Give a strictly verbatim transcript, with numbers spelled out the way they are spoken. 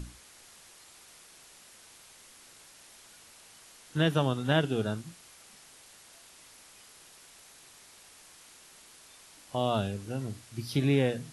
Ne zamanı, nerede öğrendin? Hayır değil mi? Dikiliye